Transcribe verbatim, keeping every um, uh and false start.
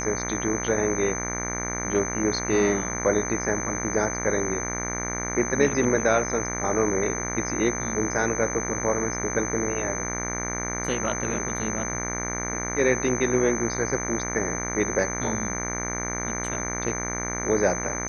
Institute रहेंगे जो कि उसके क्वालिटी सैंपल की जांच करेंगे। इतने बिल्कुल जिम्मेदार संस्थानों में किसी एक हम्म इंसान का तो परफॉर्मेंस निकल के नहीं आएगा। सही बात है, बिल्कुल सही बात है। इसके रेटिंग के लिए वो एक दूसरे से पूछते हैं फीडबैक हम्म फॉर्म। हम्म, अच्छा। ठीक, वो जाता है।